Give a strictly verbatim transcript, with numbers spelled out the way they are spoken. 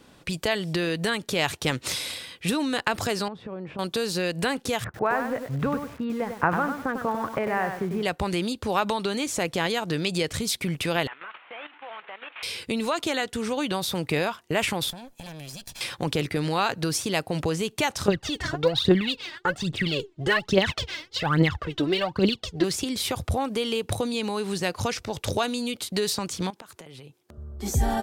l'hôpital de Dunkerque. Zoom à présent sur une chanteuse dunkerquoise docile. À vingt-cinq ans, elle a saisi la pandémie pour abandonner sa carrière de médiatrice culturelle à Marseille pour entamer une voix qu'elle a toujours eue dans son cœur, la chanson et la musique. En quelques mois, Docile a composé quatre titres, dont celui intitulé Dunkerque. Sur un air plutôt mélancolique, Docile surprend dès les premiers mots et vous accroche pour trois minutes de sentiments partagés.